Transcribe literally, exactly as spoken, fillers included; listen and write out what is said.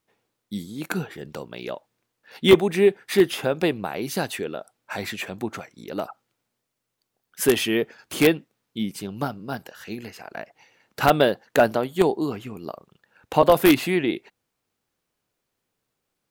一个人都没有，也不知是全被埋下去了，还是全部转移了。此时天已经慢慢的黑了下来，他们感到又饿又冷，跑到废墟里